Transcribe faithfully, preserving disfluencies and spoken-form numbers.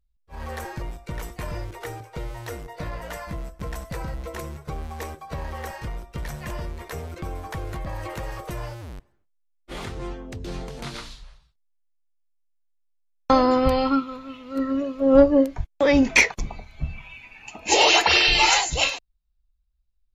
Link.